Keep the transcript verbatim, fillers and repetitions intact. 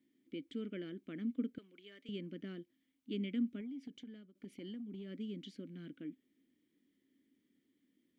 பெற்றோர்களால் பணம் கொடுக்க முடியாது என்பதால் என்னிடம் பள்ளி சுற்றுலாவுக்கு செல்ல முடியாது என்று சொன்னார்கள்.